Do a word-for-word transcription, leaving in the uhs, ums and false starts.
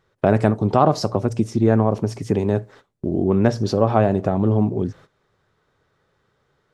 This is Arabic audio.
فانا كان كنت اعرف ثقافات كتير يعني، واعرف ناس كتير هناك، والناس بصراحه يعني تعاملهم